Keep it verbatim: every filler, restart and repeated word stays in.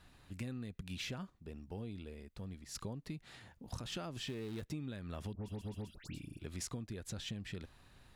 ארגן פגישה בין בוי לטוני ויסקונטי, הוא חשב שיתאים להם לעבוד, לויסקונטי יצא שם של